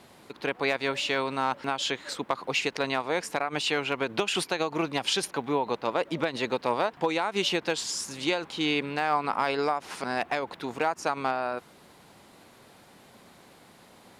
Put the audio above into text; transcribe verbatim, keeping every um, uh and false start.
które pojawią się na naszych słupach oświetleniowych. Staramy się, żeby do szóstego grudnia wszystko było gotowe i będzie gotowe. Pojawi się też wielki neon I love Ełk, tu wracam.